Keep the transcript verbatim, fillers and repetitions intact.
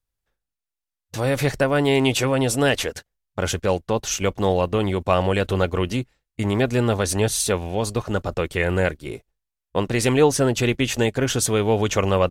«Твое фехтование ничего не значит», — прошипел тот, шлепнул ладонью по амулету на груди и немедленно вознесся в воздух на потоке энергии. Он приземлился на черепичной крыше своего вычурного